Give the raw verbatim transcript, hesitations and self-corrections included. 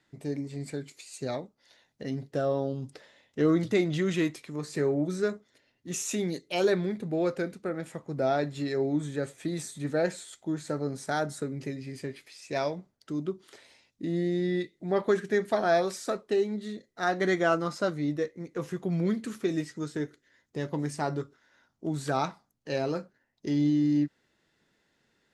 inteligência artificial. Então, eu entendi o jeito que você usa. E sim, ela é muito boa tanto para minha faculdade. Eu uso, já fiz diversos cursos avançados sobre inteligência artificial, tudo. E uma coisa que eu tenho que falar, ela só tende a agregar à nossa vida. Eu fico muito feliz que você tenha começado a usar ela. E